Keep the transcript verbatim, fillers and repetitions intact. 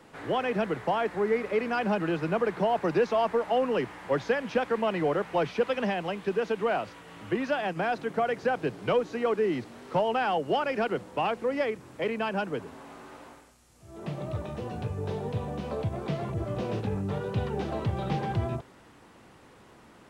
one eight hundred, five three eight, eight nine hundred is the number to call for this offer only. Or send check or money order plus shipping and handling to this address. Visa and MasterCard accepted. No C O Ds. Call now, one eight hundred, five three eight, eight nine hundred.